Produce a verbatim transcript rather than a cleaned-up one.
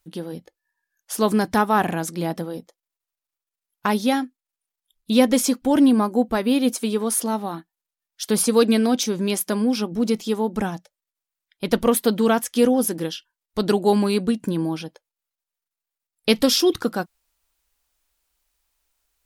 подергивает, словно товар разглядывает. А я... Я до сих пор не могу поверить в его слова, что сегодня ночью вместо мужа будет его брат. Это просто дурацкий розыгрыш, по-другому и быть не может. Это шутка как...